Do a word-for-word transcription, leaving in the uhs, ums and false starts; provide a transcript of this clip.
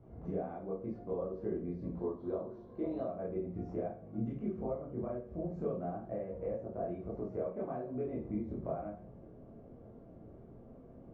de água que explora o serviço em Porto Gaúcho. Quem ela vai beneficiar e de que forma que vai funcionar é, essa tarifa social, que é mais um benefício para